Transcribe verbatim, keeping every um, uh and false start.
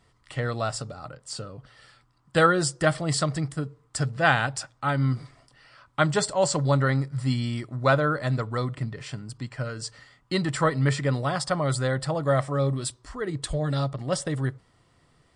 care less about it. So there is definitely something to, to that. I'm I'm just also wondering the weather and the road conditions, because in Detroit and Michigan, last time I was there, Telegraph Road was pretty torn up. Unless they've re-